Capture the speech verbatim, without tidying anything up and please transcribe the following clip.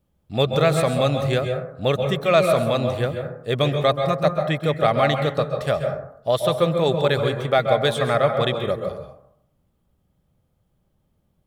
ମୁଦ୍ରା ସମ୍ବନ୍ଧୀୟ, ମୂର୍ତ୍ତିକଳା ସମ୍ବନ୍ଧୀୟ ଏବଂ ପ୍ରତ୍ନତାତ୍ତ୍ୱିକ ପ୍ରାମାଣିକ ତଥ୍ୟ ଅଶୋକଙ୍କ ଉପରେ ହୋଇଥିବା ଗବେଷଣାର ପରିପୂରକ ।